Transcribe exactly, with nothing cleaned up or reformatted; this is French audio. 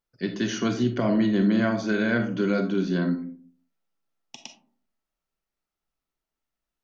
Était choisi parmi les meilleurs élèves de la deuxième.